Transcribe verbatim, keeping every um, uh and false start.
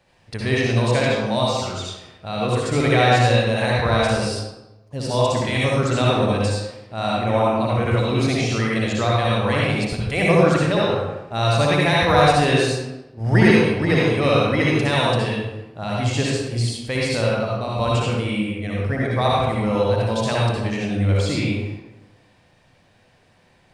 Division. Those guys are monsters. Uh, those are two of the guys that, that Hackbrass has, has lost to. Dan Hooker's another one that's uh, you know, on, on a bit of a losing streak and has dropped down the rankings. But Dan Hooker's a killer. Uh, so I think Hackbrass is really, really good, really talented. Uh, he's just he's faced a, a bunch of the you know cream of the crop, if you will, at the most talented division in the U F C.